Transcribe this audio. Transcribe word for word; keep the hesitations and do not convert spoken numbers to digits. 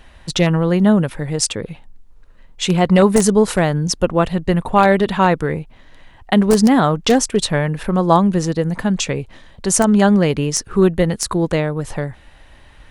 is generally known of her history. She had no visible friends but what had been acquired at Highbury, and was now just returned from a long visit in the country to some young ladies who had been at school there with her.